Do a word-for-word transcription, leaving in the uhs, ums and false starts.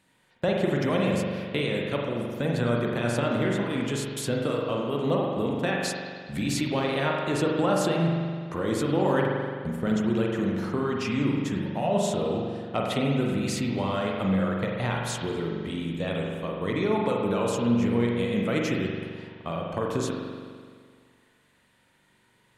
Thank you for joining us. Hey, a couple of things I'd like to pass on. Here's somebody who just sent a, a little note, a little text. V C Y app is a blessing. Praise the Lord. And friends, we'd like to encourage you to also obtain the V C Y America apps, whether it be that of uh, radio, but we'd also enjoy invite you to uh, participate.